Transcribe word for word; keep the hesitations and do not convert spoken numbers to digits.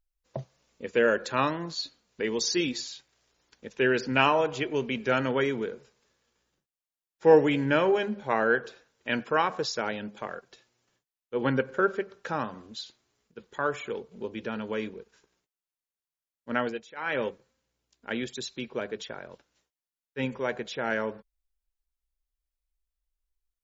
If there are tongues, they will cease. If there is knowledge, it will be done away with. For we know in part and prophesy in part. But when the perfect comes, the partial will be done away with. When I was a child, I used to speak like a child, think like a child,